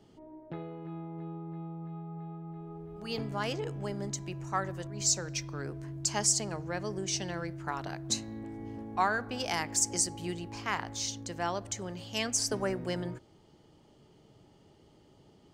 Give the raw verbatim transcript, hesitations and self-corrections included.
We invited women to be part of a research group testing a revolutionary product. R B X is a beauty patch developed to enhance the way women